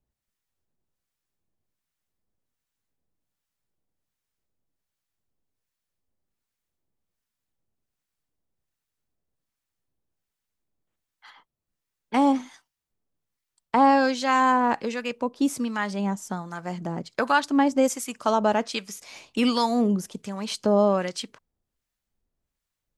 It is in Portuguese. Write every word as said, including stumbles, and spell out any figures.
É, é, eu já eu joguei pouquíssima imagem e ação, na verdade. Eu gosto mais desses assim, colaborativos e longos, que tem uma história, tipo.